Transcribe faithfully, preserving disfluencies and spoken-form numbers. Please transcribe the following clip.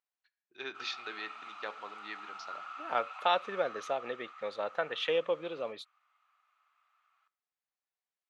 Eee, dışında bir etkinlik yapmadım diyebilirim sana. Ya, tatil beldesi abi ne bekliyorsun zaten de şey yapabiliriz ama is